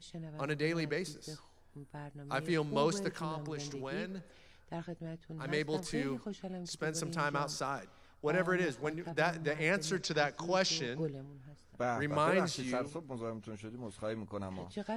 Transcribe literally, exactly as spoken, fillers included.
on a daily basis. I feel most accomplished when I'm able to spend some time outside. Whatever it is, when you, that the answer to that question reminds you